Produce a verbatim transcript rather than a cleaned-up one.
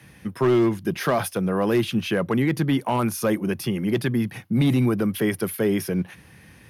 improve the trust and the relationship when you get to be on site with a team. You get to be meeting with them face to face and